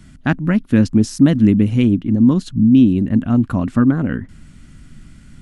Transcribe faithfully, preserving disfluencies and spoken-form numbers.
At breakfast, Miss Smedley behaved in a most mean and uncalled for manner.